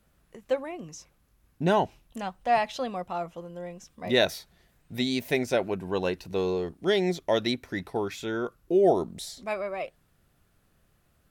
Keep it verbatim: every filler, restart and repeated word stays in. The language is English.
The rings. No. No, they're actually more powerful than the rings, right? Yes. The things that would relate to the rings are the precursor orbs. Right, right, right.